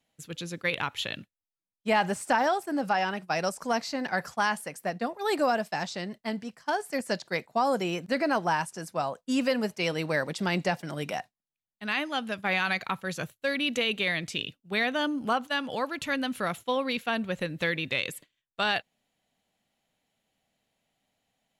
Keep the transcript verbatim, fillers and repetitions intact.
which is a great option. Yeah, the styles in the Vionic Vitals collection are classics that don't really go out of fashion. And because they're such great quality, they're going to last as well, even with daily wear, which mine definitely get. And I love that Vionic offers a thirty-day guarantee. Wear them, love them, or return them for a full refund within thirty days. But